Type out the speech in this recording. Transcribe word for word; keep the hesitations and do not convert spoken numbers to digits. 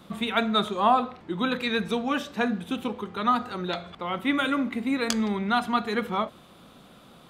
في عندنا سؤال يقول لك اذا تزوجت هل بتترك القناة ام لا؟ طبعا في معلومة كثيرة انه الناس ما تعرفها،